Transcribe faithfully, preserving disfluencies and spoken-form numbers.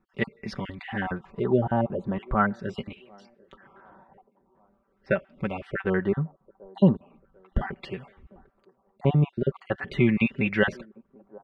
it is going to have, it will have as many parts as it needs. So, without further ado, Amy, part two. Amy looked at the two neatly dressed